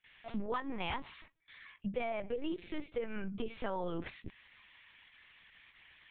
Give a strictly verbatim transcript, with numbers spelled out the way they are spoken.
oneness, the belief system dissolves.